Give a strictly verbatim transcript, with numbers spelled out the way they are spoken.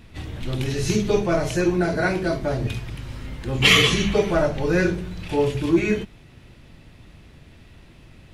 Los necesito para hacer una gran campaña. Los necesito para poder construir